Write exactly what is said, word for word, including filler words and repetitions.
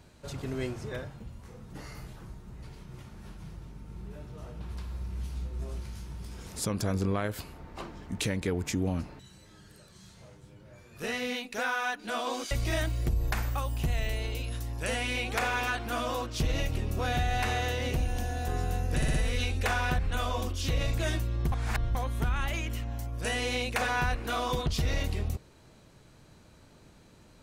Chicken wings, yeah. Sometimes in life, you can't get what you want. They ain't got no chicken, okay. They ain't got no chicken way. They ain't got no chicken, alright. They ain't got no chicken.